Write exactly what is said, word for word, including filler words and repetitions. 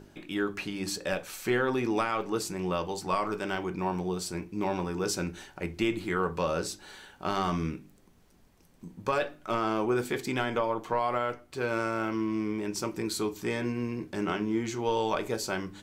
earpiece at fairly loud listening levels, louder than I would normal listen, normally listen. I did hear a buzz. Um, but uh, with a fifty-nine dollar product um, and something so thin and unusual, I guess I'm